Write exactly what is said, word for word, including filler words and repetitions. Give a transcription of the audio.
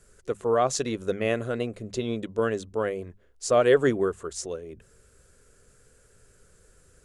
The ferocity of the manhunting continuing to burn his brain, sought everywhere for Slade.